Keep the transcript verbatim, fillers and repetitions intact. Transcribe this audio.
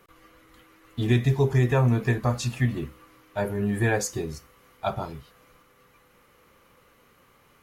Il était propriétaire d'un hôtel particulier, avenue Vélasquez, à Paris.